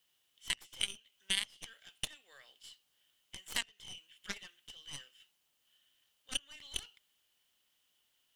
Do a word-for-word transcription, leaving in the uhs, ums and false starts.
sixteen, master of two worlds, and seventeen, freedom to live. When we look